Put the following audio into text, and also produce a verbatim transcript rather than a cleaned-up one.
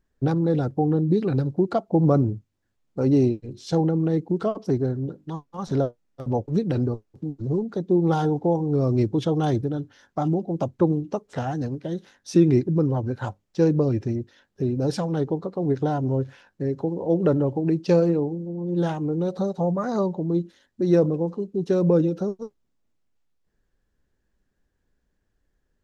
Năm nay là con nên biết là năm cuối cấp của mình, bởi vì sau năm nay cuối cấp thì nó, nó sẽ là một quyết định được hướng cái tương lai của con, nghề nghiệp của sau này, cho nên ba muốn con tập trung tất cả những cái suy nghĩ của mình vào việc học. Chơi bời thì thì để sau này con có công việc làm rồi thì con ổn định rồi con đi chơi rồi con đi làm rồi nó thơ thoải mái hơn. Còn bây bây giờ mà con cứ, cứ chơi bời như thế